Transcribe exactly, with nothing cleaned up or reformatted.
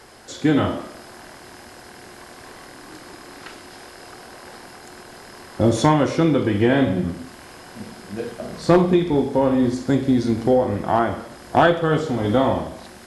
Skinner. Osama shouldn't have began him. Some people thought he's think he's important. I, I personally don't.